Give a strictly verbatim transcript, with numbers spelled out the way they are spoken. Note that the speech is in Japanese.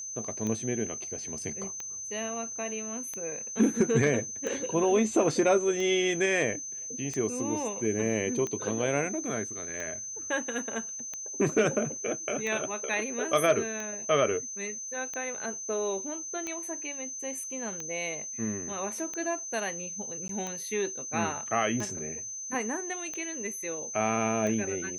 なんか楽しめるような気がしませんめっか？ ちゃわかります。ねえ、この美味しさを知らずにね、人生を過ごすっそてね、ちょっと考えられなくないですかね。う。いや、わかります。わかる。わかる。めっちゃわかります。あと、本当にお酒めっちゃ好きなんで、うん。まあ、和食だったら日本、日本酒とうん。か、ああ、いいっなんかこすね。う、はい、何でもいけるんですよ。ああ、いいね、だからなんかいい